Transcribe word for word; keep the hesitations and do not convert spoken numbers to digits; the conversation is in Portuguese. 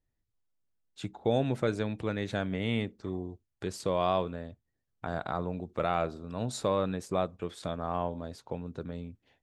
de como fazer um planejamento pessoal, né, a, a longo prazo, não só nesse lado profissional, mas como também